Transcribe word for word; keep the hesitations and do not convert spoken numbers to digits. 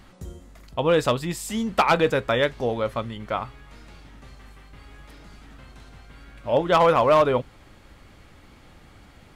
咁我哋首先先打嘅就係第一個嘅訓練家。好，一開頭咧，我哋用